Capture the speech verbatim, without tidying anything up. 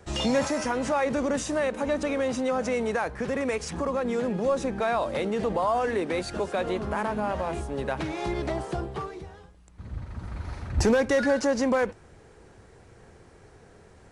국내 최장수 아이돌 그룹 신화의 파격적인 변신이 화제입니다. 그들이 멕시코로 간 이유는 무엇일까요? 앤유도 멀리 멕시코까지 따라가 봤습니다. 드넓게 펼쳐진 발